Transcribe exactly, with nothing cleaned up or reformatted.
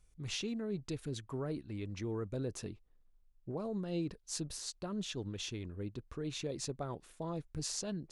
Machinery differs greatly in durability. Well-made, substantial machinery depreciates about five percent